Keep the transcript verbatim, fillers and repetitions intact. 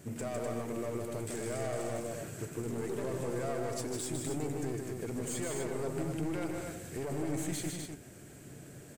Pintaban, arreglaban los tanques de agua, después de medir bajo de agua, simplemente hermoseaban la pintura, era muy difícil.